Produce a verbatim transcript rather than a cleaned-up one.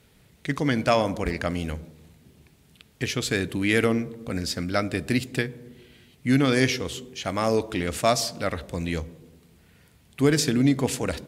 ¿Qué comentaban por el camino? Ellos se detuvieron con el semblante triste y uno de ellos, llamado Cleofás, le respondió: «Tú eres el único forastero